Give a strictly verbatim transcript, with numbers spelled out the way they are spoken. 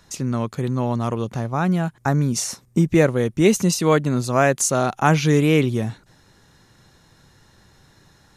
коренного народа Тайваня Амис. И первая песня сегодня называется «Ожерелье».